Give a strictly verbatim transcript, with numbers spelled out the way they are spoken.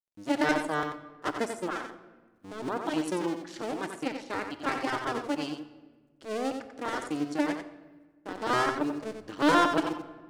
जनासा अकस्मात् मम मैसूरुक्षोमस्य शाटिकायाः उपरि केक् प्रासीत् तदाहं क्रुद्धः अभवम्।